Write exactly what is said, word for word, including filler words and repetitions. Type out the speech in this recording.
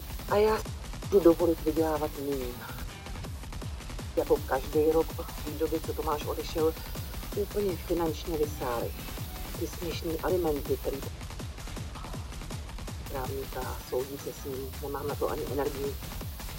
A já tu dovolit vydělávat míň. Jako každý rok od té doby, co Tomáš odešel, úplně finančně vysáli. Ty směšný alimenty, který právníka soudí se s ním, nemám na to ani energii.